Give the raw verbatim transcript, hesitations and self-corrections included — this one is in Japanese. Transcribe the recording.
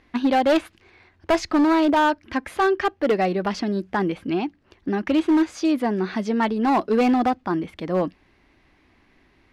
まひろです。私この間たくさんカップルがいる場所に行ったんですね。あのクリスマスシーズンの始まりの上野だったんですけど、